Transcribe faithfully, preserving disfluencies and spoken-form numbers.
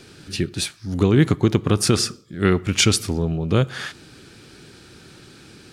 То есть в голове какой-то процесс предшествовал ему, да.